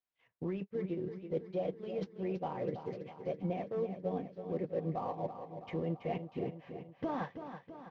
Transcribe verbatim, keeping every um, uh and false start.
reproduce the deadliest three viruses that never once would have evolved to infect you. But